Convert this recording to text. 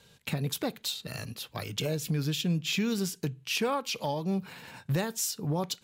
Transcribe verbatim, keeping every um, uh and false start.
can expect and why a jazz musician chooses a church organ. That's what